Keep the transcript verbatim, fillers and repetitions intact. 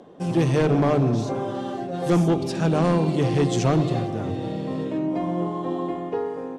اسیر حرمان و مبتلای هجران گردم.